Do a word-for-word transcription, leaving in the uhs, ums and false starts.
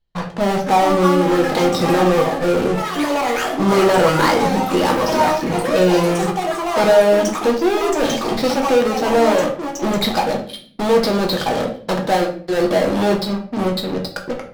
Todo estaba muy, muy tranquilo, muy, muy normal, digámoslo así. Eh, pero pues fíjate que solo mucho calor, mucho, mucho calor, actualmente mucho, mucho, mucho calor.